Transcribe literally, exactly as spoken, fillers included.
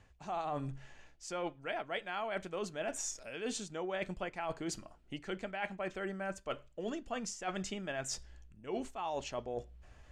Um, so, yeah, right now, after those minutes, uh, there's just no way I can play Kyle Kuzma. He could come back and play thirty minutes, but only playing seventeen minutes, no foul trouble.